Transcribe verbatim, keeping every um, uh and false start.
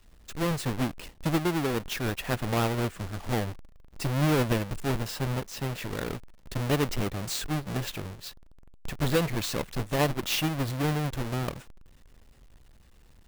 once a week to the little old church half a mile away from her home, to kneel there before the sunlit sanctuary, to meditate on sweet mysteries, to present herself to that which she was yearning to love.